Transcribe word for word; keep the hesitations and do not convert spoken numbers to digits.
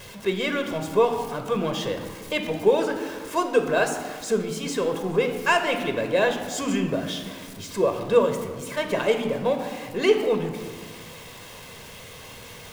payer le transport un peu moins cher. Et pour cause, faute de place, celui-ci se retrouvait avec les bagages sous une bâche, histoire de rester discret car évidemment les conducteurs